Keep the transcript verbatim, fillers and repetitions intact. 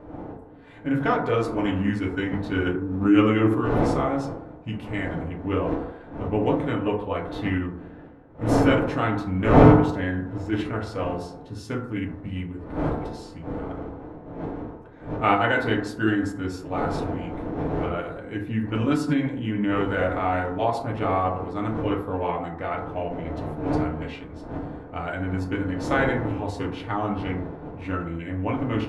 And if God does want to use a thing to really overemphasize, he can and he will. But what can it look like to, instead of trying to know and understand, position ourselves to simply be with God, to see God? Uh, I got to experience this last week. Uh, if you've been listening, you know that I lost my job, I was unemployed for a while, and then God called me into full-time missions. Uh, and it has been an exciting but also challenging journey. And one of the most